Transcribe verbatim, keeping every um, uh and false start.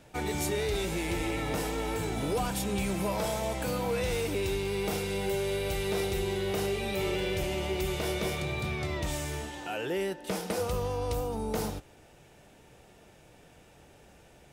Watching you walk away, I let you go.